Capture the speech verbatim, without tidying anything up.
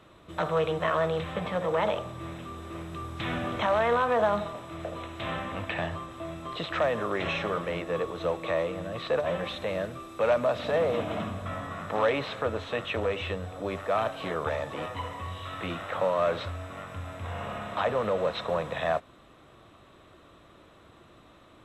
avoiding Melanie until the wedding. Tell her I love her, though. Okay. Just trying to reassure me that it was okay, and I said, I understand. But I must say, brace for the situation we've got here, Randy, because I don't know what's going to happen.